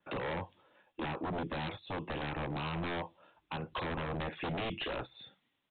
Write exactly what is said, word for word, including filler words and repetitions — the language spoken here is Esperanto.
Do, la universo de la romano ankoraŭ ne finiĝas.